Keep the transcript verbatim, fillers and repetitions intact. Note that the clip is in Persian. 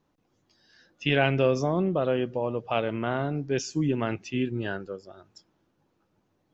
تیراندازان برای بال و پر من به سوی من تیر میاندازند.